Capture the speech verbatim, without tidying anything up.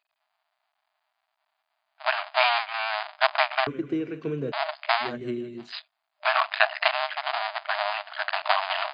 Lo que te recomendaría viajes